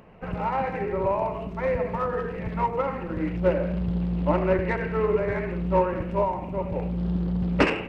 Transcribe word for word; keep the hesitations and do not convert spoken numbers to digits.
Society laws may emerge in November, he said, when they get through the inventory and so on and so forth.